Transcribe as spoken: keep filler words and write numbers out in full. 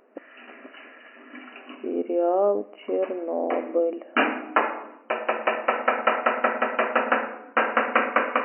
Сериал Чернобыль.